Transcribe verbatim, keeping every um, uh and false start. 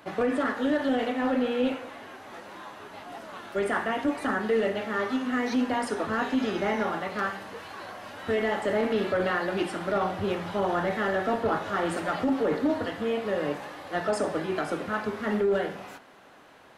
บริจาคเลือดเลยนะคะวันนี้บริจาคได้ทุกสามเดือนนะคะยิ่งให้ยิ่งได้สุขภาพที่ดีแน่นอนนะคะเพื่อจะได้มีปริมาณโลหิตสำรองเพียงพอนะคะแล้วก็ปลอดภัยสำหรับผู้ป่วยทั่วประเทศเลยแล้วก็ส่งผลดีต่อสุขภาพทุกท่านด้วย